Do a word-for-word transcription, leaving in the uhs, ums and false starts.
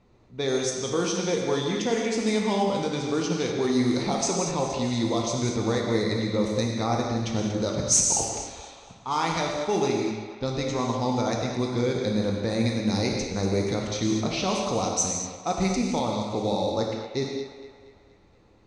There's the version of it where you try to do something at home, and then there's a version of it where you have someone help you, you watch them do it the right way, and you go, thank God I didn't try to do that myself. I have fully done things around the home that I think look good, and then a bang in the night, and I wake up to a shelf collapsing, a painting falling off the wall. Like, it